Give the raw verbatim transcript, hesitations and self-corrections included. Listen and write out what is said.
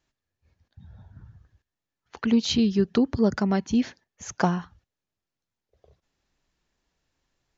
включи ютуб локомотив ска